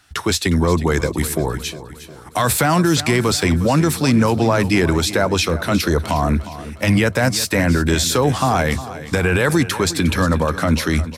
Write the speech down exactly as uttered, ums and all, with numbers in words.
twisting roadway that we forge. Our founders gave us a wonderfully noble idea to establish our country upon, and yet that standard is so high that at every twist and turn of our country,